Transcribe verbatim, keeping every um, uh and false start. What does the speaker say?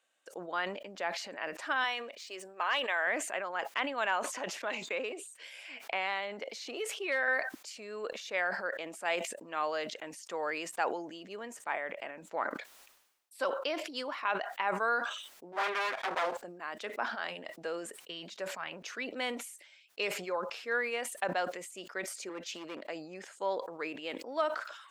one injection at a time. She's my nurse. I don't let anyone else touch my face. And she's here to share her insights, knowledge, and stories that will leave you inspired and informed. So if you have ever wondered about the magic behind those age-defying treatments, if you're curious about the secrets to achieving a youthful, radiant look,